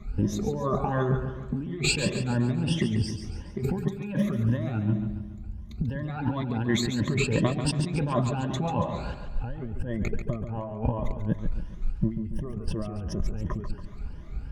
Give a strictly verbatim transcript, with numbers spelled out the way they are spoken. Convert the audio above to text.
or our leadership in our ministries, if we're doing it for them, they're not going to understand and appreciate it. I want you to think about John twelve. I even think of how often we throw this around. It's a thankless